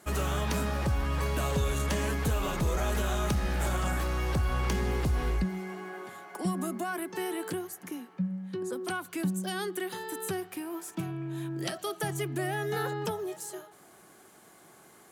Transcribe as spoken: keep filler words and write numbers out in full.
далось этого города. Клубы, бары, перекрестки, заправки в центре, ТЦ, киоски. Мне тут о тебе напомнить все.